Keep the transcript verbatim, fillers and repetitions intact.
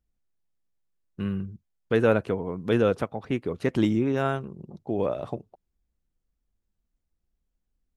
Ừ. Bây giờ là kiểu bây giờ chắc có khi kiểu triết lý ờ, của không.